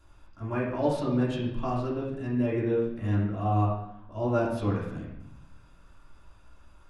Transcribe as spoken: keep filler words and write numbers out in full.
I might also mention positive and negative and uh, all that sort of thing.